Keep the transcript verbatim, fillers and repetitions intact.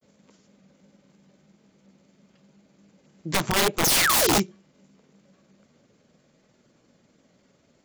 Давай пошли!